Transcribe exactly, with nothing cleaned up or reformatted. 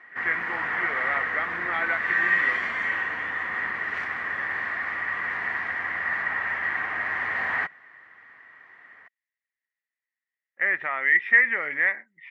Kendi dolduruyorlar abi. Ben bununla alakalı bulmuyorum. Evet abi, şey de öyle.